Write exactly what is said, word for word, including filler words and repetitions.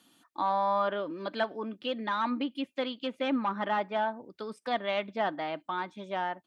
और मतलब उनके नाम भी किस तरीके से है, महाराजा, तो उसका रेट ज़्यादा है पाँच हज़ार।